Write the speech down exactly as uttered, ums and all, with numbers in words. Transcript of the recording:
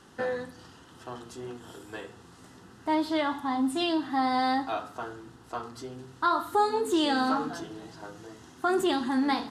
房间很美。但是环境很。啊，房房间。哦，风景。风景很美。风景很美。